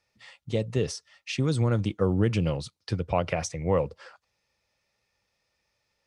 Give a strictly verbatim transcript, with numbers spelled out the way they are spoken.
Get this, she was one of the originals to the podcasting world.